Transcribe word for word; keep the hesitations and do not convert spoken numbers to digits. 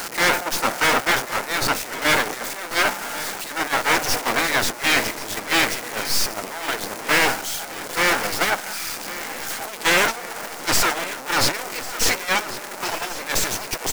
que constatar desde maneiras a afirmarem que afirmar que, na verdade, os colegas médicos e médicas, senadores, deputados, deputadas, né, fundaram essa linha no Brasil e conseguiram, pelo menos nesses últimos